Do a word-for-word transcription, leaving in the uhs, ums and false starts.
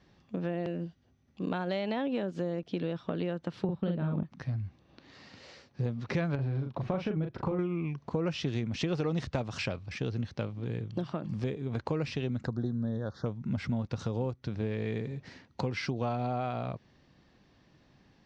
ומעלה אנרגיה זה כאילו יכול להיות הפוך לגמרי. כן. כן, זו תקופה שבאמת כל, כל השירים, השיר הזה לא נכתב עכשיו, השיר הזה נכתב, נכון. ו, וכל השירים מקבלים עכשיו משמעות אחרות, וכל שורה